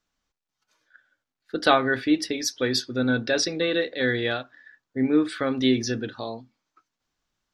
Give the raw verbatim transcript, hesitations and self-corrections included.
Photography takes place within a designated area removed from the exhibit hall.